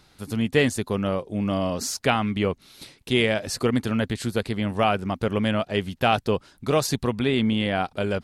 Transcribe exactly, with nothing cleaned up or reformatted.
statunitense con uno scambio che sicuramente non è piaciuto a Kevin Rudd, ma perlomeno ha evitato grossi problemi al